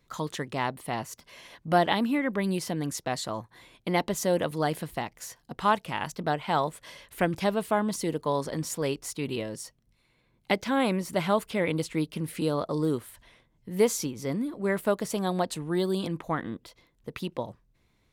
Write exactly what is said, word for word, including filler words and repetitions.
Culture Gab Fest, but I'm here to bring you something special, an episode of Life Effects, a podcast about health from Teva Pharmaceuticals and Slate Studios. At times, the healthcare industry can feel aloof. This season, we're focusing on what's really important, the people.